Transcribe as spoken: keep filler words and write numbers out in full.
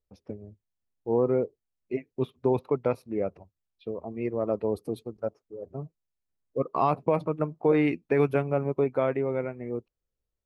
रास्ते में। और एक उस दोस्त को डस लिया था, जो अमीर वाला दोस्त था उसको डस लिया था। और आसपास मतलब कोई देखो, जंगल में कोई गाड़ी वगैरह नहीं होती,